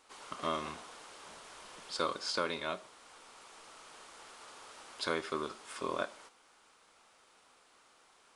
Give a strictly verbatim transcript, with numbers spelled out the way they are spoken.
Um, so it's starting up. Sorry for the for that.